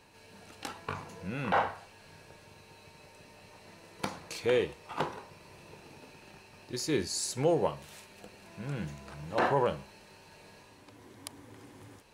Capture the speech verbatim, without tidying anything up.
음. Okay. This is small one. Mm, no problem.